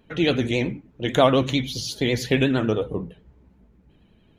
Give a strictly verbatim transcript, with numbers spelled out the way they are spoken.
For the majority of the game, Ricardo keeps his face hidden under a hood.